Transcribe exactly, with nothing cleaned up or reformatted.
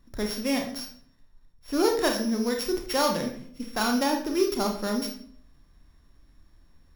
Perseverance. Through a cousin who works with Gelder, he found out the retail firms